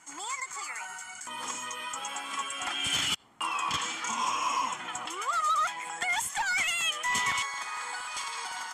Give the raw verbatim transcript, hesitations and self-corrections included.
Me in the clearing. Look! They're starting!